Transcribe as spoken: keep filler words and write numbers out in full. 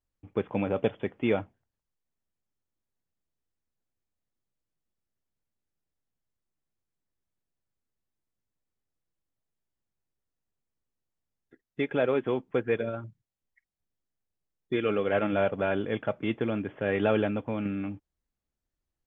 pues como esa perspectiva. Sí, claro, eso pues era, sí lo lograron, la verdad, el, el capítulo donde está él hablando con,